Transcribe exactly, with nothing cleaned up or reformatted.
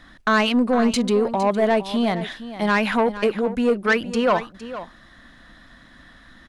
I am going I to am do going all, to that, do I all that I can, and I hope and it I will hope be a great, be a great deal.